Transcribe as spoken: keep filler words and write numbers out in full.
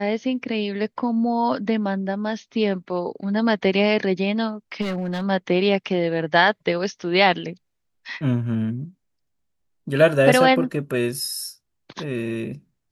Es increíble cómo demanda más tiempo una materia de relleno que una materia que de verdad debo estudiarle. Ujú. Yo la verdad Pero esa bueno, porque pues eh,